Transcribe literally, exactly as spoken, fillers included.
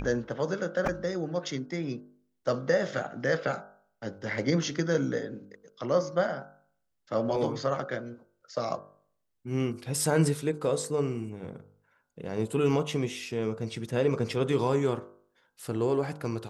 ده انت فاضل لك ثلاث دقايق والماتش ينتهي. طب دافع دافع، ما تهاجمش كده ال- خلاص بقى. فالموضوع اه. بصراحة كان صعب. امم تحس هانزي فليك اصلا آه، يعني طول الماتش مش ما كانش بيتهيألي ما كانش راضي يغير. فاللي هو الواحد كان